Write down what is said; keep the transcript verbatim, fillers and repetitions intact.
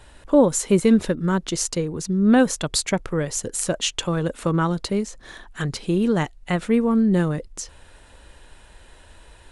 Of course, His Infant Majesty was most obstreperous at such toilet formalities, and he let everyone know it.